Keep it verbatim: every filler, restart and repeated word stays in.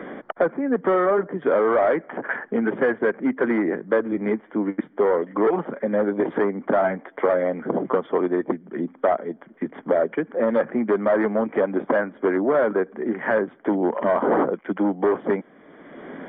I think the priorities are right in the sense that Italy badly needs to restore growth and at the same time to try and consolidate it, it, it, its budget. And I think that Mario Monti understands very well that it has to uh, to do both things.